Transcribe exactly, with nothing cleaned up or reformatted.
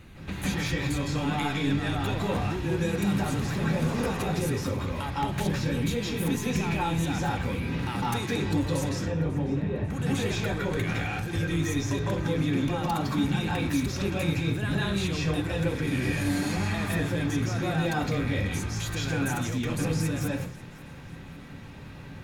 Všechno, co má jiná kola, bude lítat z hromadě vysoko a popře většinu fyzikálních zákonů. A ty u toho s Evropou budeš jako Vinka, který si oddělili pátku V I P vstupenky na nižšou Evropy dvě. F M X Gladiator Games čtrnáctého prosince